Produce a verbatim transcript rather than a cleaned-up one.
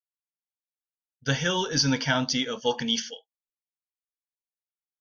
The hill is in the county of Vulkaneifel.